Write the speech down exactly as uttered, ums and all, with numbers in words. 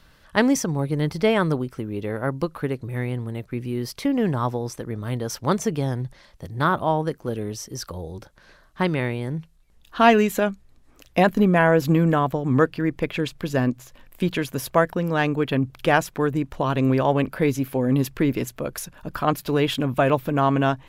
I'm Lisa Morgan, and today on The Weekly Reader, our book critic Marion Winik reviews two new novels that remind us once again that not all that glitters is gold. Hi, Marion. Hi, Lisa. Anthony Marra's new novel, Mercury Pictures Presents, features the sparkling language and gasp-worthy plotting we all went crazy for in his previous books, a constellation of vital phenomena